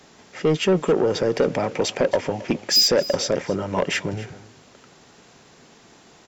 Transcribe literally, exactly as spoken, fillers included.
Furniture Group was excited by the prospect of a week set aside for the launchment.